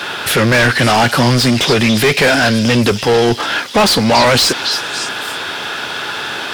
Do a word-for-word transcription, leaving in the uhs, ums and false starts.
for American icons including Vicar and Linda Ball, Russell Morris